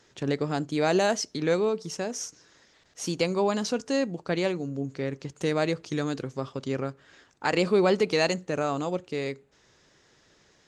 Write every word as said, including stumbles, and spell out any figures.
chalecos antibalas y luego quizás, si tengo buena suerte, buscaría algún búnker que esté varios kilómetros bajo tierra. A riesgo igual de quedar enterrado, ¿no? Porque